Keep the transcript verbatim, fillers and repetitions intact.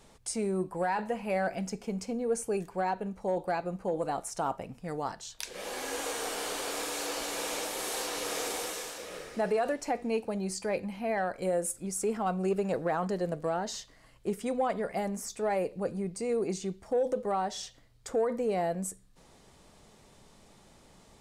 to grab the hair and to continuously grab and pull, grab and pull without stopping. Here, watch. Now the other technique when you straighten hair is, you see how I'm leaving it rounded in the brush? If you want your ends straight, what you do is you pull the brush toward the ends